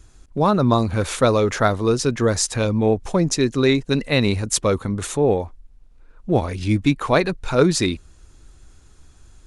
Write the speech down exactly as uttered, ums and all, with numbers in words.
One among her fellow travelers addressed her more pointedly than any had spoken before. "Why, you be quite a posy."